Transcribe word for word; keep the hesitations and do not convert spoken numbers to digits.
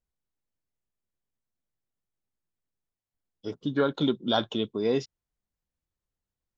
Es que yo al que le, al que le podía decir